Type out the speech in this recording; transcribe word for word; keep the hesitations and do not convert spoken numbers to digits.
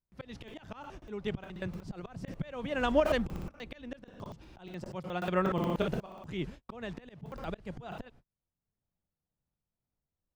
Fénix que viaja, el ulti para intentar salvarse, pero viene la muerte en parte de Kennen desde lejos. Alguien se ha puesto delante, pero no hemos montado con el teleport a ver qué puede hacer.